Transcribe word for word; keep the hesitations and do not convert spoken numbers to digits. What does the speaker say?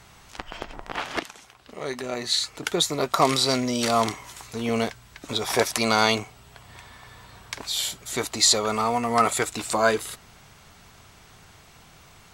Alright guys, the piston that comes in the um, the unit is a fifty-nine. It's fifty-seven. I want to run a fifty-five.